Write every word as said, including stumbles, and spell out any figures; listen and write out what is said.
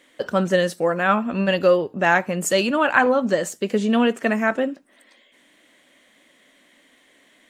Clemson is for now. I'm going to go back and say, you know what? I love this because you know what it's going to happen?